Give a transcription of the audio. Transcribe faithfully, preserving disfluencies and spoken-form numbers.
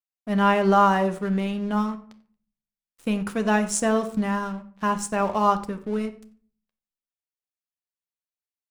and I alive remain not. Think for thyself now, as thou art of wit.